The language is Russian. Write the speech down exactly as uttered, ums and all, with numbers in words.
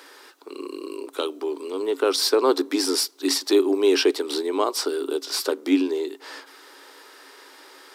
как бы, но мне кажется, все равно это бизнес, если ты умеешь этим заниматься, это стабильный